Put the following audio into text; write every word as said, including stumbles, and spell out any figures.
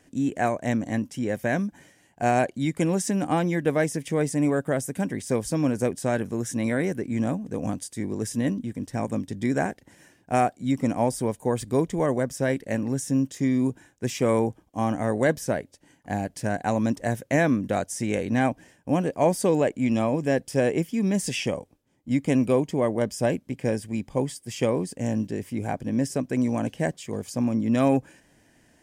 E L M N T F M. Uh, you can listen on your device of choice anywhere across the country. So if someone is outside of the listening area that you know that wants to listen in, you can tell them to do that. Uh, you can also, of course, go to our website and listen to the show on our website at uh, element f m dot c a. Now, I want to also let you know that uh, if you miss a show, you can go to our website because we post the shows, and if you happen to miss something you want to catch, or if someone you know